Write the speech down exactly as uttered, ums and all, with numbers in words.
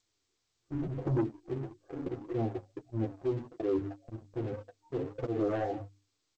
overall.